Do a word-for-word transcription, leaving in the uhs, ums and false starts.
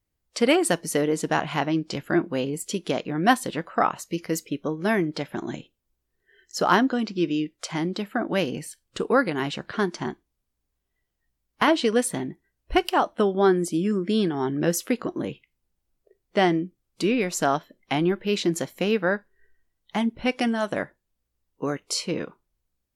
Today's episode is about having different ways to get your message across because people learn differently. So I'm going to give you ten different ways to organize your content. As you listen, pick out the ones you lean on most frequently. Then do yourself and your patients a favor and pick another or two.